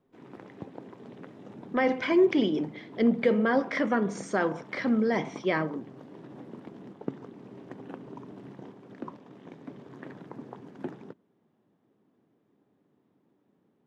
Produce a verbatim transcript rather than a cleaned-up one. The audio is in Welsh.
Mae'r pen-glin yn gymal cyfansawdd cymhleth iawn.